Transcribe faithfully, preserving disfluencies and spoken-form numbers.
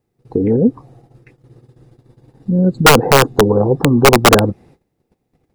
there. Yeah, that's about half the way. I'll put a little bit out of